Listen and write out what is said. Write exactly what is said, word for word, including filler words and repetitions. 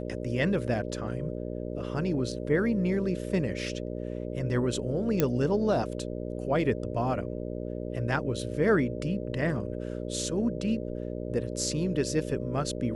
At the end of that time, the honey was very nearly finished, and there was only a little left, quite at the bottom, and that was very deep down, so deep that it seemed as if it must be